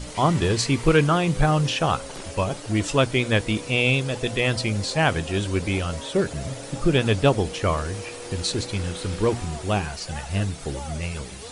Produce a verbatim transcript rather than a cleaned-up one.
On this he put a nine-pound shot, but, reflecting that the aim at the dancing savages would be uncertain, he put in a double charge, consisting of some broken glass and a handful of nails.